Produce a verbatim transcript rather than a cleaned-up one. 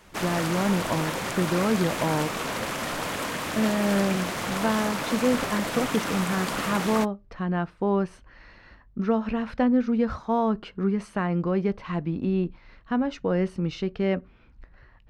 جریان آب، صدای آب و چیزایی که اطرافش اون هست، هوا، تنفس، راه رفتن روی خاک، روی سنگای طبیعی، همش باعث میشه که